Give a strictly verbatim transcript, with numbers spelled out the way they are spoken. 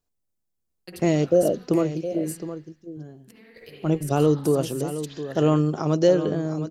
হ্যাঁ, এটা তোমার কিন্তু অনেক ভালো উদ্যোগ আসলে। কারণ আমাদের